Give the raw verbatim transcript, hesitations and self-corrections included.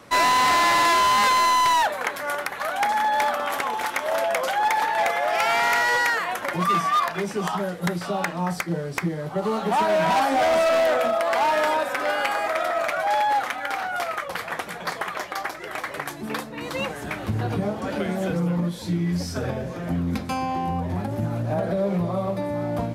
This is, this is her, her son Oscar is here. If everyone can say hi, Oscar! Hi, Oscar! She said,